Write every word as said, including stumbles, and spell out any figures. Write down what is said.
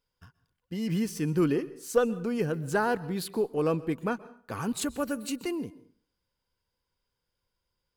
PV. सिन्धुले सन् दुई हजार बिसको ओलम्पिकमा कांस्य पदक जितिन् नि।